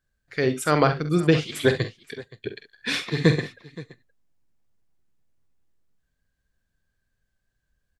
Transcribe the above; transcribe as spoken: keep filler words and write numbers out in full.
Que aí que são a marca dos dentes, né?